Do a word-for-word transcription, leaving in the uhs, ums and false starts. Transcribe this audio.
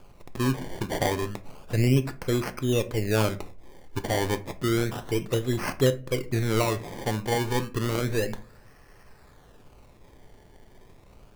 Bruce departed, and in its place grew up a one, without experience that every step in life from boyhood to manhood.